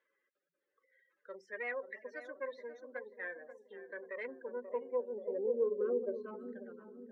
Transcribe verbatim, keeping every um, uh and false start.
Com sabeu, aquestes operacions són delicades i intentarem que no afecti el funcionament normal de Softcatalà.